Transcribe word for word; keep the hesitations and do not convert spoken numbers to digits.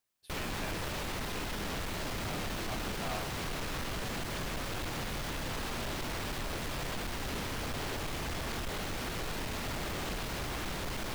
this fantastic conversation uh, talking about